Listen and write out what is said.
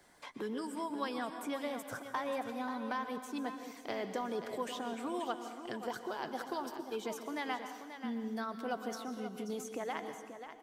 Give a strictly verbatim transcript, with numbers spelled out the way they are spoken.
de nouveaux moyens terrestres, aériens, maritimes euh, dans les prochains jours. Euh, vers quoi, vers quoi on se tourne? Est-ce qu'on a, la, on a un peu l'impression d'une escalade?